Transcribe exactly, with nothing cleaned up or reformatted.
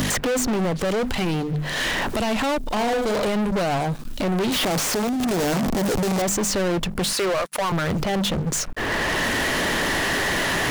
gives me a bitter pain. But I hope all will end well, and we shall soon hear if it be necessary to pursue our former intentions.